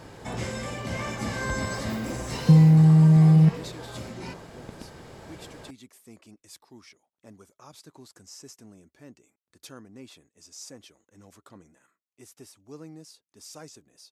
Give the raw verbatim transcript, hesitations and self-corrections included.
Weak strategic thinking is crucial, and with obstacles consistently impending, determination is essential in overcoming them. It's this willingness, decisiveness,